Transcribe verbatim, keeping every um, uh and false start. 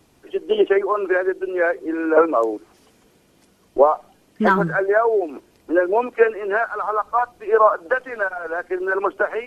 جدي شيء في هذه الدنيا إلا الموت. وحتى نعم. اليوم من الممكن إنهاء العلاقات بإرادتنا، لكن من المستحيل